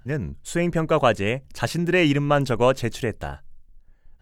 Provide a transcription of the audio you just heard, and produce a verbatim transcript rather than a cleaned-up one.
는 수행평가 과제에 자신들의 이름만 적어 제출했다.